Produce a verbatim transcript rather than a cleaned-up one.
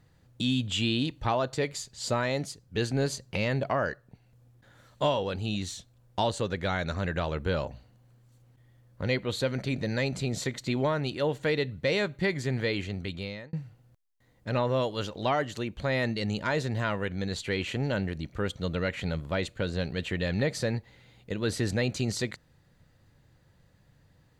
for example, politics, science, business, and art. Oh, and he's also the guy on the one hundred dollar bill. On April seventeenth in nineteen sixty-one, the ill-fated Bay of Pigs invasion began. And although it was largely planned in the Eisenhower administration under the personal direction of Vice President Richard M. Nixon, it was his nineteen sixty